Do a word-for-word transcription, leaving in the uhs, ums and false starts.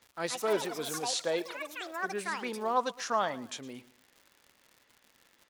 I suppose it was a mistake, but it has been rather trying to me.